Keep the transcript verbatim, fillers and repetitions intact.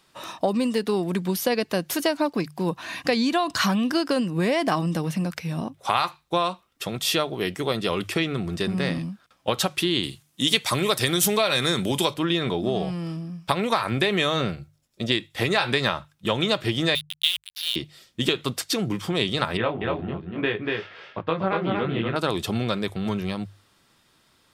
어민들도 우리 못 살겠다 투쟁하고 있고. 그러니까 이런 간극은 왜 나온다고 생각해요? 과학과 정치하고 외교가 이제 얽혀 있는 문제인데 음. 어차피 이게 방류가 되는 순간에는 모두가 뚫리는 거고 음. 방류가 안 되면 이제 되냐 안 되냐 영이냐 백이냐 이게 어떤 특정 물품의 얘기는 아니라고 그러거든요. 근데, 근데 어떤 사람이 어떤 이런 얘기를 하더라고요. 전문가인데 공무원 중에 한